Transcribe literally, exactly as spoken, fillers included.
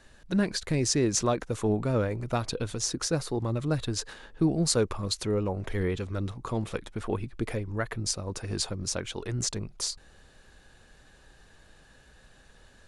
The next case is, like the foregoing, that of a successful man of letters who also passed through a long period of mental conflict before he became reconciled to his homosexual instincts.